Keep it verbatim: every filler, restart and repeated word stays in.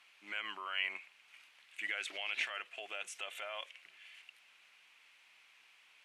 membrane. If you guys want to try to pull that stuff out,